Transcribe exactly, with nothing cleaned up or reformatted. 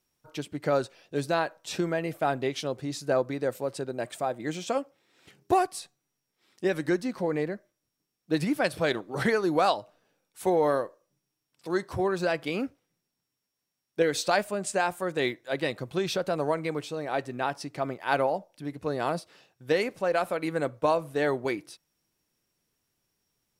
just because there's not too many foundational pieces that will be there for, let's say, the next five years or so. But you have a good D coordinator. The defense played really well for three quarters of that game. They were stifling Stafford. They, again, completely shut down the run game, which is something I did not see coming at all, to be completely honest. They played, I thought, even above their weight.